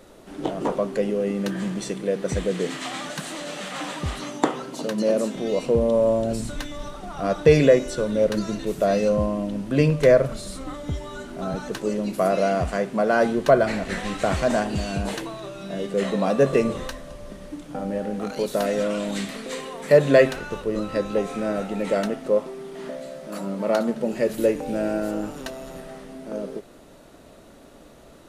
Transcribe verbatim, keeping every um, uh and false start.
uh, kapag kayo ay nagbibisikleta sa gabi. So meron po akong uh, taillight, so meron din po tayong blinker. Uh, ito po yung para kahit malayo pa lang nakikita ka na na uh, ikaw dumadating. Uh, meron din po tayong headlight. Ito po yung headlight na ginagamit ko. Uh, marami pong headlight na uh,